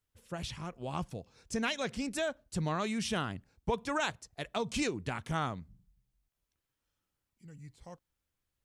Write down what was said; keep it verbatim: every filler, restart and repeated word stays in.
fresh hot waffle. Tonight, La Quinta, tomorrow you shine. Book direct at L Q dot com. You know, you talk